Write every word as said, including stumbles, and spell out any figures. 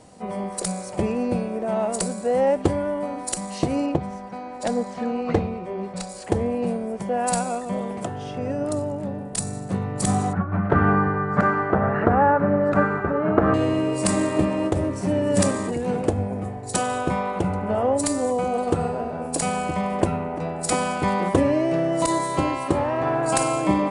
Speed of the bedroom sheets and the T V screen without you. Having a thing to do, no more. This is how you